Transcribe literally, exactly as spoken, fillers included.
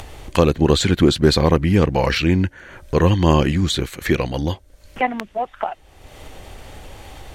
قالت مراسلة اس بي اس عربية أربعة وعشرين راما يوسف في رام الله: كان متوقع